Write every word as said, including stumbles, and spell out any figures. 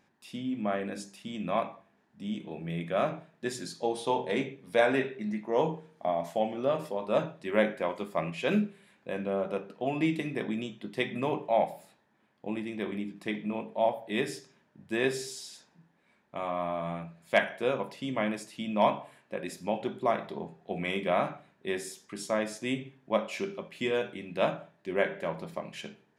t minus t naught d omega. This is also a valid integral uh, formula for the Dirac delta function. And uh, the only thing that we need to take note of, only thing that we need to take note of is this uh, factor of t minus t naught that is multiplied to omega is precisely what should appear in the Dirac delta function.